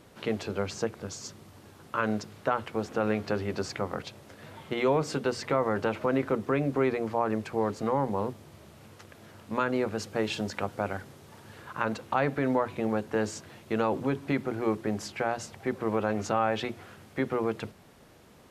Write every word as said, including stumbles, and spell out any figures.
into their sickness. And that was the link that he discovered. He also discovered that when he could bring breathing volume towards normal, many of his patients got better. And I've been working with this, you know, with people who have been stressed, people with anxiety, people with depression.